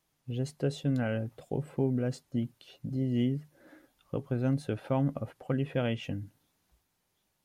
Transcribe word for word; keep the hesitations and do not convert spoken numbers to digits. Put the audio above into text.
Gestational trophoblastic disease represents a form of proliferation.